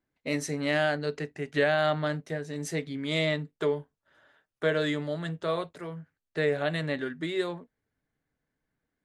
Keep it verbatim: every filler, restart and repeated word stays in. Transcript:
enseñándote, te llaman, te hacen seguimiento, pero de un momento a otro te dejan en el olvido